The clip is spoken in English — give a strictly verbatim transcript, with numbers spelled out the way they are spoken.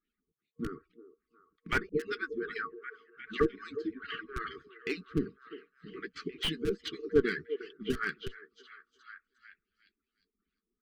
Now, by the end of this video, you're going to have a tool. I'm going to teach you this tool today. Giant.